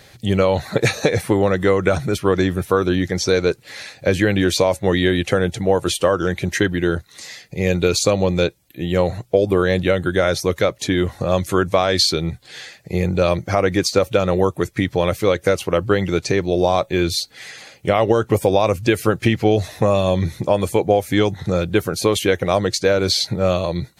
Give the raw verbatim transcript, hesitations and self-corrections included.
You know, if we want to go down this road even further, you can say that as you're into your sophomore year, you turn into more of a starter and contributor and uh, someone that, you know, older and younger guys look up to um, for advice and and um, how to get stuff done and work with people. And I feel like that's what I bring to the table a lot is, you know, I worked with a lot of different people um, on the football field, uh, different socioeconomic status, um,